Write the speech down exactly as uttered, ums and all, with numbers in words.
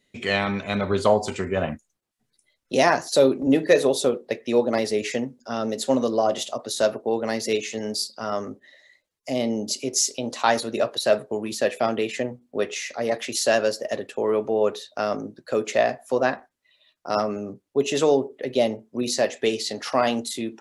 and, and the results that you're getting? Yeah, so NUCA is also like the organization. Um, it's one of the largest upper cervical organizations, um, and it's in ties with the Upper Cervical Research Foundation, which I actually serve as the editorial board, um, the co-chair for that, um, which is all, again, research-based and trying to